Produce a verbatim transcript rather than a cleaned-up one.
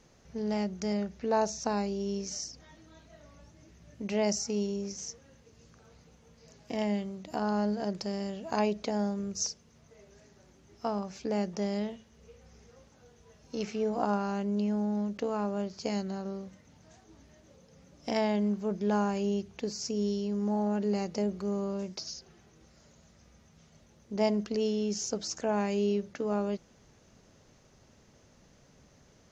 leather, plus size dresses and all other items of leather. If you are new to our channel and would like to see more leather goods, then please subscribe to our channel.